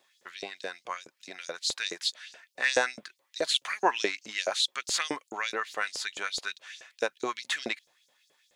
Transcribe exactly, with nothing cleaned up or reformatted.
intervened in by the United States? And the answer is probably yes, but some writer friends suggested that it would be too many